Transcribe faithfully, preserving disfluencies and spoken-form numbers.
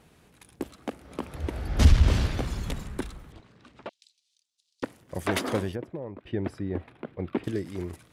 Auf mich treffe ich jetzt mal einen P M C und kille ihn.